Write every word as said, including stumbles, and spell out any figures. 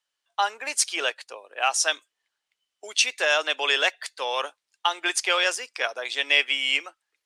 anglický lektor. Já jsem učitel neboli lektor anglického jazyka, takže nevím,